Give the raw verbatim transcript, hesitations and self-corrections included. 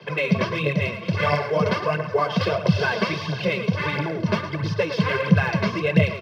Name the being name. Y'all waterfront washed up like B two K. We move, you stationary like C N A.